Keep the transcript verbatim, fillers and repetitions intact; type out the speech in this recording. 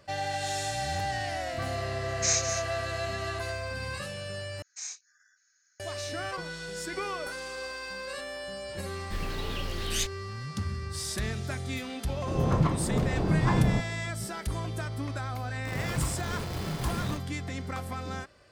Paixão, segura. Senta aqui um pouco, sem depressa. Conta tudo, a hora é essa. Fala o que tem pra falar.